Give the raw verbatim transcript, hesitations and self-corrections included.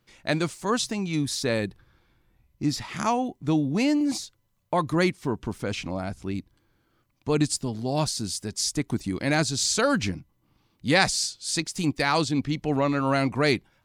And the first thing you said is how the wins are great for a professional athlete, but it's the losses that stick with you. And as a surgeon, yes, sixteen thousand people running around, great.